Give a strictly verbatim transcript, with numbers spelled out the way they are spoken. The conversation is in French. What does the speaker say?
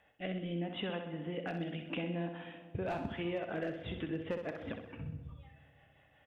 Elle est naturalisée américaine peu après à la suite de cette action.